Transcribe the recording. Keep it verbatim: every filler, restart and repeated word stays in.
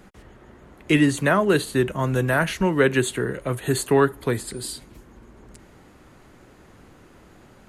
It is now listed on the National Register of Historic Places.